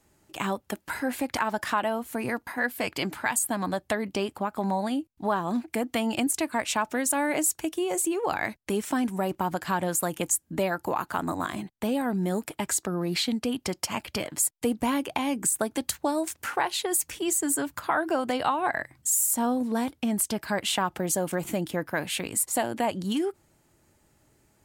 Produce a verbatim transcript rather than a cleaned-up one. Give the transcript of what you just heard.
out the perfect avocado for your perfect impress them on the third date guacamole? Well, good thing Instacart shoppers are as picky as you are. They find ripe avocados like it's their guac on the line. They are milk expiration date detectives. They bag eggs like the twelve precious pieces of cargo they are. So let Instacart shoppers overthink your groceries so that you